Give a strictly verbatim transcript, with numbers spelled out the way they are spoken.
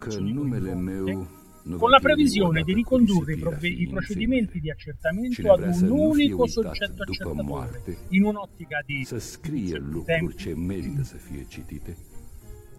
con la previsione di ricondurre i procedimenti di accertamento ad un unico soggetto accertatore, in un'ottica di tempi